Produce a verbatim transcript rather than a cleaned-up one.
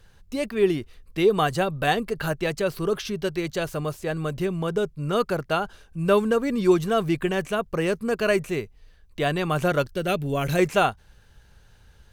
कित्येक वेळी ते माझ्या बँक खात्याच्या सुरक्षिततेच्या समस्यांमध्ये मदत न करता नवनवीन योजना विकण्याचा प्रयत्न करायचे. त्याने माझा रक्तदाब वाढायचा.